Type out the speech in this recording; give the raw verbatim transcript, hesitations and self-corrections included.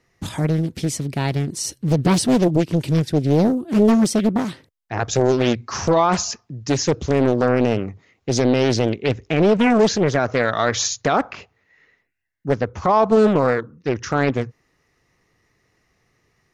parting piece of guidance, the best way that we can connect with you, and then we'll say goodbye. Absolutely. Cross-discipline learning is amazing. If any of our listeners out there are stuck with a problem or they're trying to